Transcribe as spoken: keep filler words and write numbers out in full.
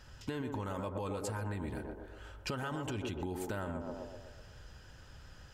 نمی کنم و بالاتر نمیرم، چون همونطوری که گفتم